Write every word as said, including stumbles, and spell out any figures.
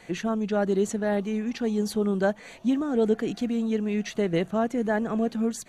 Yaşam mücadelesi verdiği üç ayın sonunda yirmi Aralık iki bin yirmi üç'te vefat eden amatör